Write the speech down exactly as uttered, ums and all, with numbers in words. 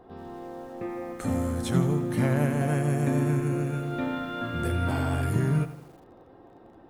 부족한 내 마음